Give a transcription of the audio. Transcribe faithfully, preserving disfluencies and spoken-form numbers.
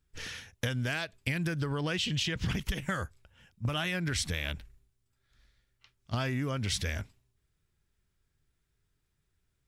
And that ended the relationship right there. But I understand. I, you understand.